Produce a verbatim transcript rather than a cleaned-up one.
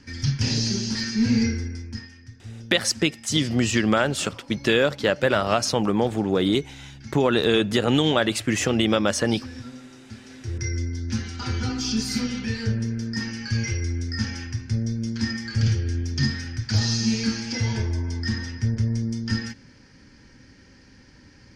Perspective musulmane sur Twitter qui appelle un rassemblement, vous le voyez, pour euh, dire non à l'expulsion de l'imam Hassani.